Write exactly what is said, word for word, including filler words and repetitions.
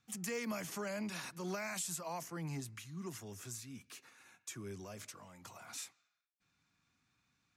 Today, my friend, the Lash is offering his beautiful physique to a life drawing class.